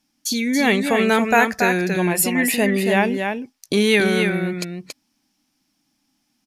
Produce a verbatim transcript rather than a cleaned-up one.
qui a eu qui une forme d'impact dans ma cellule familiale et, et euh,